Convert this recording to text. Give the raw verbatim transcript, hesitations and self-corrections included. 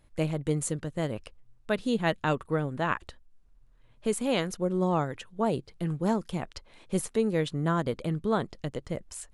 They had been sympathetic, but he had outgrown that. His hands were large, white, and well kept, his fingers knotted and blunt at the tips.